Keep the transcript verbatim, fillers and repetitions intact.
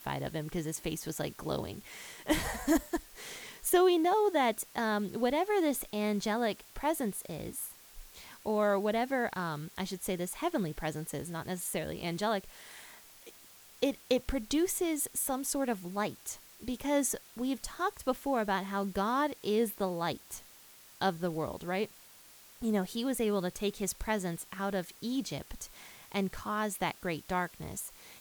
of him because his face was like glowing. So we know that um, whatever this angelic presence is, or whatever, um, I should say this heavenly presence is, not necessarily angelic, it, it produces some sort of light, because we've talked before about how God is the light of the world, right? You know, he was able to take his presence out of Egypt and cause that great darkness.